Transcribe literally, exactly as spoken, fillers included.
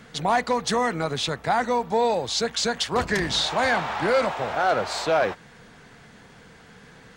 It's Michael Jordan of the Chicago Bulls. six six rookies. Slam. Beautiful. Out of sight.